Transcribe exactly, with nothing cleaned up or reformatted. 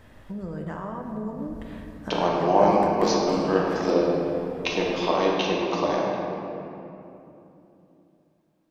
người đó muốn uh, John Won was a member of the Kim Pai Kim clan.